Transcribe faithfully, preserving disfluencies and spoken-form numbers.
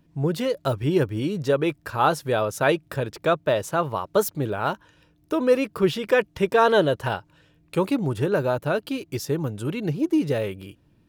मुझे अभी अभी जब एक खास व्यावसायिक खर्च का पैसा वापस मिला तो मेरी खुशी का ठिकाना न था क्योंकि मुझे लगा था कि इसे मंज़ूरी नहीं दी जाएगी।